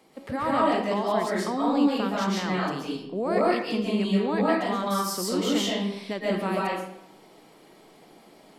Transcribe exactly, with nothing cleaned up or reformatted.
The product that offers only functionality, or it can be a more advanced solution that provides